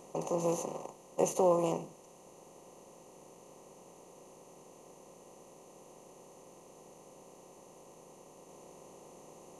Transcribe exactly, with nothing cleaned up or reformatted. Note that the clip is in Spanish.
Entonces estuvo bien.